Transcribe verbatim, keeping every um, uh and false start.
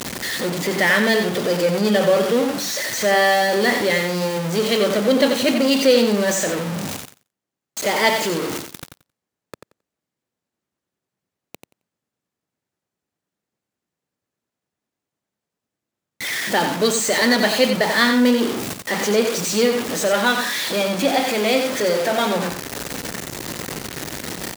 وبتتعمل بتبقى جميلة برضو، فلا يعني دي حلوة. طب وانت بتحب ايه تاني مثلا كأكل؟ طب بص، انا بحب اعمل اكلات كتير بصراحة، يعني في اكلات طبعا